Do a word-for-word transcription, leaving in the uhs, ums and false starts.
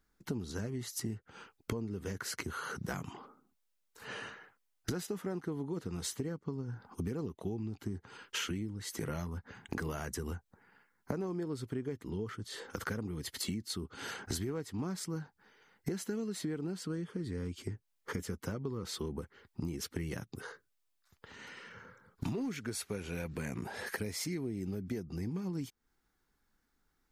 там зависти понлевекских дам. За сто франков в год она стряпала, убирала комнаты, шила, стирала, гладила. Она умела запрягать лошадь, откармливать птицу, сбивать масло и оставалась верна своей хозяйке, хотя та была особо не из приятных. Муж госпожи Абен, красивый, но бедный малый,